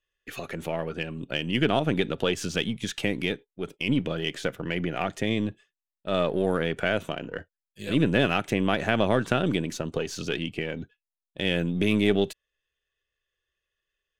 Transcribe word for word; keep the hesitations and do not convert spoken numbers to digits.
fucking far with him, and you can often get into places that you just can't get with anybody except for maybe an Octane uh, or a Pathfinder. Yep. And even then, Octane might have a hard time getting some places that he can, and being able to